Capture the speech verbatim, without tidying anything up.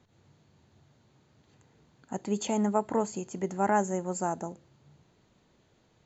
отвечай на вопрос я тебе два раза его задал